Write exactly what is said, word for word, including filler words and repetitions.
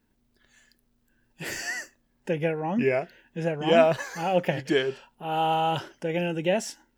Did I get it wrong? Yeah. Is that wrong? Yeah. Uh, okay. You did. Uh, did I get another guess?